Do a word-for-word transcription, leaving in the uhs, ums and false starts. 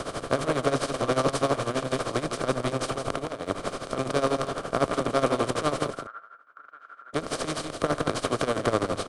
Every vestige of the outside music leads had been swept away, and gathered after the battle of the trumpet. It ceased practice with their gunners.